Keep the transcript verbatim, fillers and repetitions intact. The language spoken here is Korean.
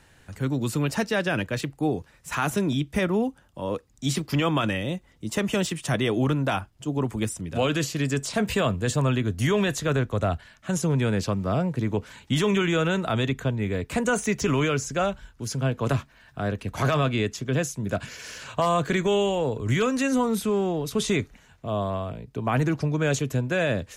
결국 우승을 차지하지 않을까 싶고 사 승 이 패로 어, 이십구 년 만에 이 챔피언십 자리에 오른다 쪽으로 보겠습니다. 월드시리즈 챔피언 내셔널리그 뉴욕 매치가 될 거다. 한승훈 의원의 전망. 그리고 이종률 의원은 아메리칸 리그의 캔자스시티 로열스가 우승할 거다. 아, 이렇게 과감하게 예측을 했습니다. 아, 그리고 류현진 선수 소식 어, 또 많이들 궁금해하실 텐데